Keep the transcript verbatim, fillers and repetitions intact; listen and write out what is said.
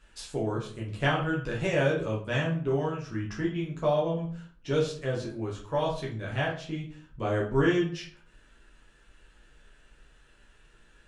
Force encountered the head of Van Dorn's retreating column just as it was crossing the Hatchie by a bridge